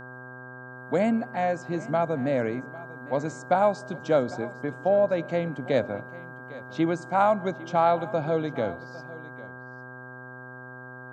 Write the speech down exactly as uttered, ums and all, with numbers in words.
When, as his mother Mary was espoused to Joseph before they came together, she was found with child of the Holy Ghost.